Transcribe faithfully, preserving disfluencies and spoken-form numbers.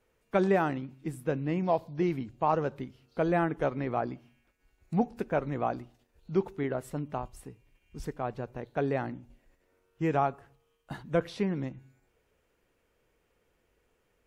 Kalyani is the name of देवी पार्वती, कल्याण करने वाली, मुक्त करने वाली, दुख पीड़ा संताप से, उसे कहा जाता है कल्याणी। ये राग दक्षिण में